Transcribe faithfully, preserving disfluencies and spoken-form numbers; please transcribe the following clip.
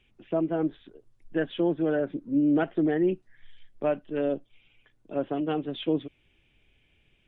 sometimes there's shows where there's not so many, but uh, uh, sometimes there's shows